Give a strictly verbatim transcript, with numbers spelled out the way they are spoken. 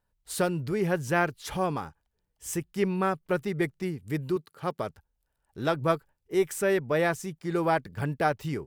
सन् दुई हजार छमा सिक्किममा प्रतिव्यक्ति विद्युत खपत लगभग एक सय बयासी किलोवाट घन्टा थियो।